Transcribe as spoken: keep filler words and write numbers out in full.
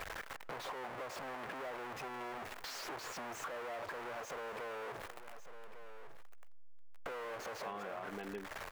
उसको बस में उल्टी आ गई थी उस चीज़ का याद करके हंस रहे थे तो ऐसा सोचा यार मैंने